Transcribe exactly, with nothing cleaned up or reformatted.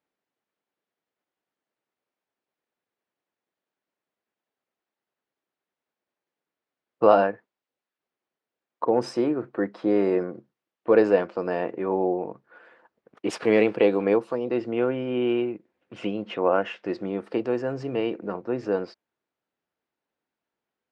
Claro. Consigo, porque, por exemplo, né, eu esse primeiro emprego meu foi em dois mil e vinte, eu acho, dois mil eu fiquei dois anos e meio, não, dois anos.